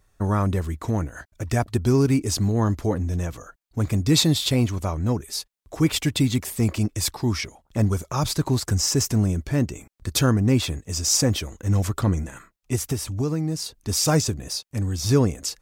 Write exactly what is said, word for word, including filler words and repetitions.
around every corner, adaptability is more important than ever. When conditions change without notice, quick strategic thinking is crucial. And with obstacles consistently impending, determination is essential in overcoming them. It's this willingness, decisiveness, and resilience